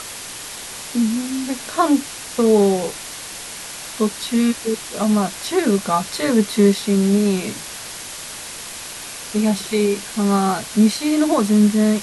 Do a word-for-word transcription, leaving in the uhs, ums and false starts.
うん、で、関東と中部、あ、まあ、中部か。中部中心に、東かな。西の方全然